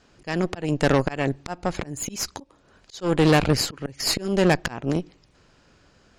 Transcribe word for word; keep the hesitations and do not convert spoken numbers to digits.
Gano para interrogar al Papa Francisco sobre la resurrección de la carne.